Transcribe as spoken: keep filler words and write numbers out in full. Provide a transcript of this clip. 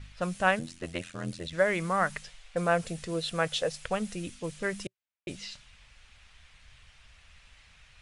Sometimes the difference is very marked, amounting to as much as twenty or thirty days.